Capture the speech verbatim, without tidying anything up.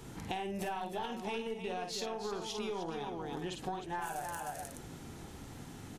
And uh, one painted uh, silver steel rim. We're just pointing out a